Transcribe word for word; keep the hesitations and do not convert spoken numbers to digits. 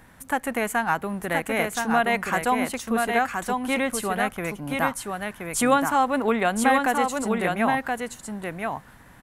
스타트 대상 아동들에게 스타트 대상 주말에 아동들에게 가정식 도시락 두 끼를 지원할 계획입니다. 지원 사업은 올 연말까지 추진되며, 추진되며